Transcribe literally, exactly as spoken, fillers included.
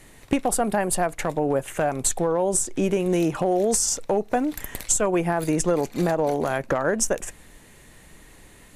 People sometimes have trouble with um, squirrels eating the holes open, so we have these little metal uh, guards that